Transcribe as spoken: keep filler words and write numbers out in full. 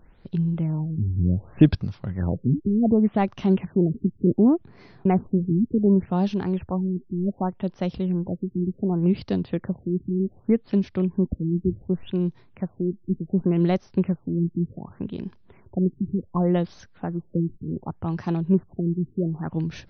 in der ja, siebten Folge hatten. Ich habe ja gesagt, kein Kaffee nach siebzehn Uhr. Matthew Wiete, den ich vorher schon angesprochen habe, der sagt tatsächlich, und das ist ein bisschen ernüchternd für Kaffee, vierzehn Stunden Pause zwischen Kaffee, also zwischen dem letzten Kaffee und dem Schlafen gehen. Damit ich nicht alles quasi abbauen kann und nicht um die Hirn herumschwirrt.